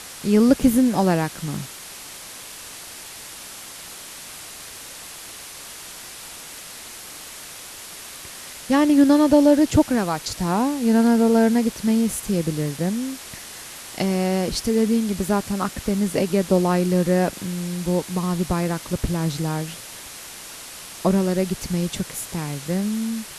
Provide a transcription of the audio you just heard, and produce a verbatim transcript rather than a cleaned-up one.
Yıllık izin olarak mı? Yani Yunan adaları çok revaçta. Yunan adalarına gitmeyi isteyebilirdim. Ee, işte dediğim gibi zaten Akdeniz, Ege dolayları, bu mavi bayraklı plajlar. Oralara gitmeyi çok isterdim.